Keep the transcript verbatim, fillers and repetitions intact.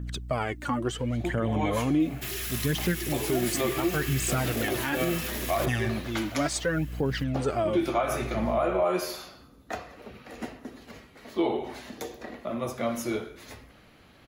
by Congresswoman Carolyn Maloney. The district includes the Upper East Side of Manhattan and the western portions of... dreißig Gramm Eiweiß. So, dann das Ganze